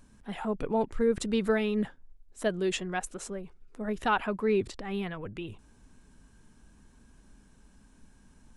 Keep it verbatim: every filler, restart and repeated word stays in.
I hope it won't prove to be Vrain, said Lucian restlessly, for he thought how grieved Diana would be.